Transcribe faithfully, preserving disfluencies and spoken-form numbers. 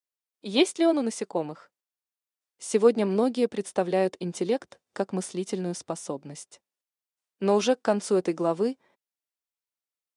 Есть ли он у насекомых? Сегодня многие представляют интеллект как мыслительную способность. Но уже к концу этой главы